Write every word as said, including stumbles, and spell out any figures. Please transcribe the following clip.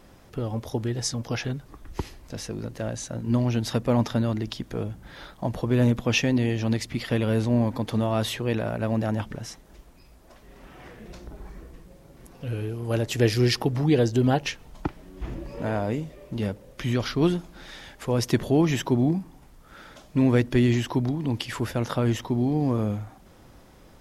en Pro B la saison prochaine? Ça, ça vous intéresse ça? Non, je ne serai pas l'entraîneur de l'équipe euh, en Pro B l'année prochaine et j'en expliquerai les raisons quand on aura assuré la, l'avant-dernière place. Euh, voilà, tu vas jouer jusqu'au bout, il reste deux matchs. Ah oui, il y a plusieurs choses. Il faut rester pro jusqu'au bout. Nous, on va être payé jusqu'au bout, donc il faut faire le travail jusqu'au bout. Euh,